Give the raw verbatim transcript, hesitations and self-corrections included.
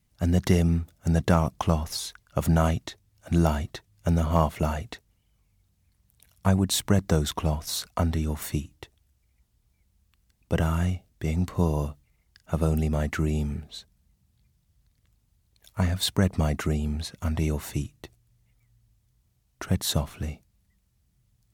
and the dim and the dark cloths of night and light and the half-light. I would spread those cloths under your feet. But I, being poor, have only my dreams. I have spread my dreams under your feet. Tread softly.